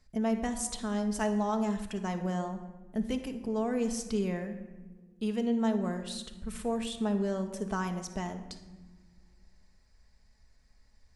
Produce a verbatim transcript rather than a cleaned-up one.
In my best times I long after thy will, and think it glorious dear. Even in my worst, perforce my will to thine is bent.